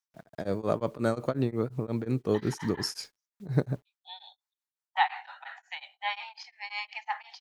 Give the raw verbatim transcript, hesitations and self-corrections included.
Aí eu vou lavar a panela com a língua, lambendo todo esse doce. Hum. Tá, então pode ser. Daí a gente vê, quem sabe a gente